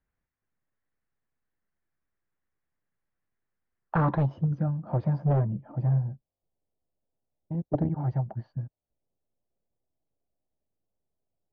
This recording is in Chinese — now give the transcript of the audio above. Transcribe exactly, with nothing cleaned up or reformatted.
大段新疆好像是那里，好像是。哎，不对，又好像不是。